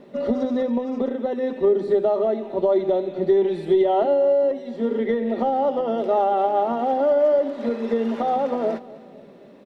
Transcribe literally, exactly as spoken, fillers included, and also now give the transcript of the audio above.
Күніне мың бір бәле көрсе дағай, Құдайдан күдер үзбей ай, жүрген халық ай, жүрген халық.